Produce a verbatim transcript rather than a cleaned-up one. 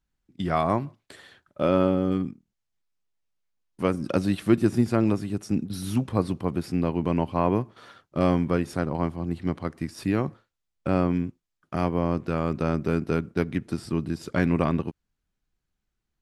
Ja. Äh, was, also ich würde jetzt nicht sagen, dass ich jetzt ein super, super Wissen darüber noch habe, ähm, weil ich es halt auch einfach nicht mehr praktiziere. Ähm, aber da, da, da, da, da gibt es so das ein oder andere